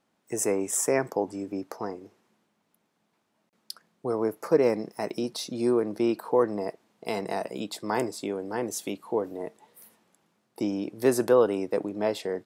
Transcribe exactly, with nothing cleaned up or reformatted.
is a sampled U V plane, where we've put in at each u and v coordinate and at each minus u and minus v coordinate the visibility that we measured